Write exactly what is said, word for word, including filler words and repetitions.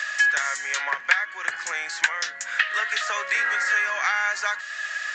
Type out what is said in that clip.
Stab me in my back with a clean smirk. Looking so deep into your eyes, I